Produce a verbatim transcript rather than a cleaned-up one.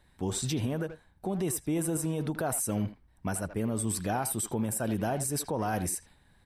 imposto de renda com despesas em educação, mas apenas os gastos com mensalidades escolares.